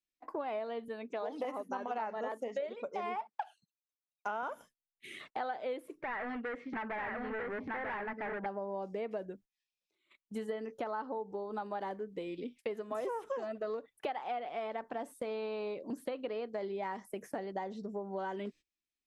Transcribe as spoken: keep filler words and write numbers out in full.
com ela, dizendo que ela um tinha roubado o namorado seja, dele. Ele... É. Hã? Ela, esse cara, um desses namorados um desses foi lá na casa da vovó bêbado, dizendo que ela roubou o namorado dele. Fez o maior escândalo. Que era, era, era pra ser um segredo ali, a sexualidade do vovô lá no